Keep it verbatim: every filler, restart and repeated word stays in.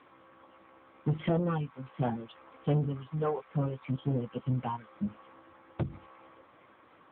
The sunlight was sad, saying there was no authority here but embarrassment.